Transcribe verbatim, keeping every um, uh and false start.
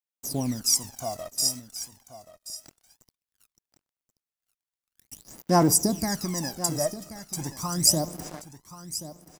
Performance of products. Performance of products. Now to step back a minute now to, that, step back to the concept to the concept